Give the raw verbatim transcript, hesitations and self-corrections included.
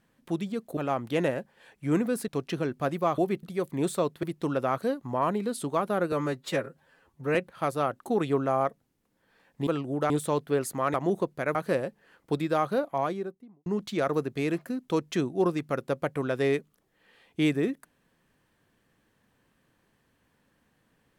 புதிய கூறலாம் என யூனிவர்சிட்டி தொற்றுகள் பதிவாக யூனிவர்சிட்டி ஆஃப் நியூ சவுத் தெரிவித்துள்ளதாக மாநில சுகாதார அமைச்சர் பிரெட் ஹசார்ட் கூறியுள்ளார். நியூ சவுத் வேல்ஸ் மாநில சமூக பரவலாக புதிதாக ஆயிரத்தி முன்னூற்றி அறுபது பேருக்கு தொற்று உறுதிப்படுத்தப்பட்டுள்ளது. இது